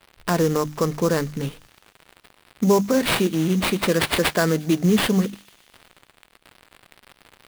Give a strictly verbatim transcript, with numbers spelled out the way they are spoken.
а ринок конкурентний. Бо перші і інші через це стануть біднішими